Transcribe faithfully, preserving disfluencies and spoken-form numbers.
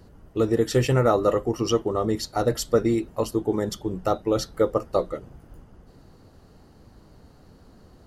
La Direcció General de Recursos Econòmics ha d'expedir els documents comptables que pertoquen.